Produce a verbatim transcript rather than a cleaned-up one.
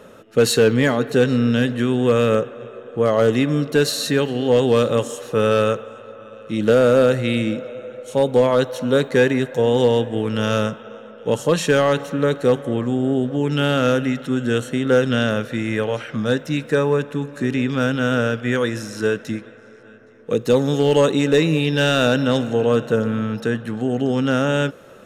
فسمعت النجوى وعلمت السر وأخفى. إلهي خضعت لك رقابنا وخشعت لك قلوبنا لتدخلنا في رحمتك وتكرمنا بعزتك وتنظر إلينا نظرة تجبرنا